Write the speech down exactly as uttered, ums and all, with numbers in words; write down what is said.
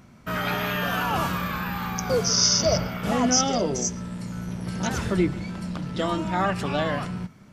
Oh shit! Oh no! That's pretty darn powerful there.